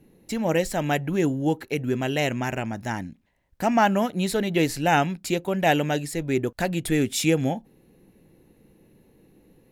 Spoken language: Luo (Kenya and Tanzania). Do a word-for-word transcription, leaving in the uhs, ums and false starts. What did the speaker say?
timore sama dwe wuok e dwe maler mar Ramadhan. Kamano nyiso ni Jo-Islam tieko ndalo ma gisebedo ka gitweyo chiemo